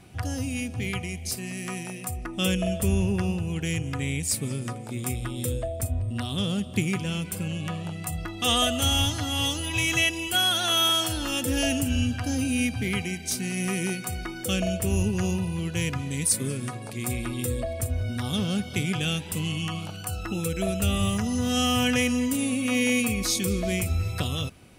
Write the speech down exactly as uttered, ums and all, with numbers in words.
കൈപിടിച്ച് അൻപോടെന്നെ സ്വർഗീയ നാട്ടിലാക്കും ആ നാളിലെന്നാഥൻ കൈപിടിച്ച് അൻപോടെന്നെ സ്വർഗീയ നാട്ടിലാക്കും ഒരു നാളെന്നേശുവേ